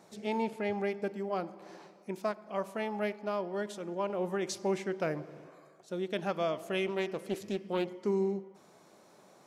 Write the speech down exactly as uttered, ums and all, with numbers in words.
any frame rate that you want. In fact, our frame rate now works on one over exposure time. So you can have a frame rate of fifty point two